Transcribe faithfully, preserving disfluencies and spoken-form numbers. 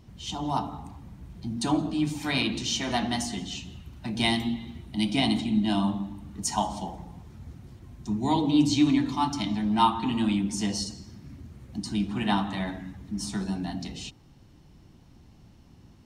Show up, and don't be afraid to share that message again and again if you know it's helpful. The world needs you and your content, and they're not going to know you exist until you put it out there and serve them that dish.